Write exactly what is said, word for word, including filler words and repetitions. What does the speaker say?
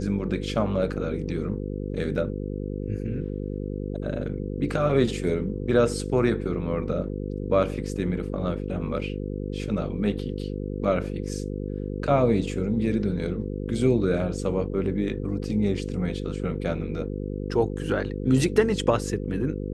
Bizim buradaki Şamlı'ya kadar gidiyorum evden. Hı hı. Ee, bir kahve içiyorum. Biraz spor yapıyorum orada. Barfix demiri falan filan var. Şınav, mekik, barfix. Kahve içiyorum, geri dönüyorum. Güzel oluyor her sabah, böyle bir rutin geliştirmeye çalışıyorum kendimde. Çok güzel. Müzikten hiç bahsetmedin.